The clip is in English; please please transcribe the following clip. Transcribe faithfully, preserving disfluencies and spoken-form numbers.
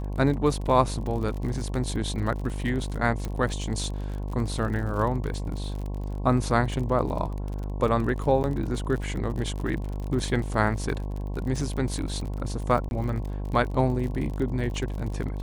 and it was possible that Missus Bensusan might refuse to answer questions concerning her own business, unsanctioned by law, but on recalling the description of Miss Greeb, Lucien fancied that Missus Bensusan, as a fat woman, might only be good-natured and timid.